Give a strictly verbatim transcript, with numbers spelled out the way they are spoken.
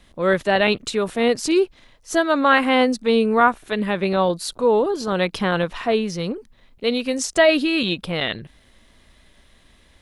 Or if that ain't to your fancy, some of my hands being rough and having old scores on account of hazing, then you can stay here, you can.